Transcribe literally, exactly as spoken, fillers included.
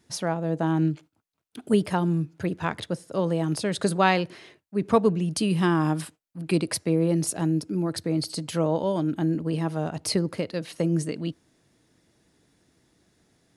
rather than we come pre-packed with all the answers. Because while we probably do have good experience and more experience to draw on, and we have a, a toolkit of things that we